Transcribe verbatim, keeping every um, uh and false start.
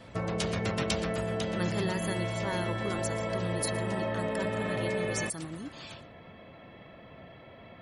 Mankalaza ny faharoapolo amby zato taona ny Jolay ny ankanto na rian'ny roa zamani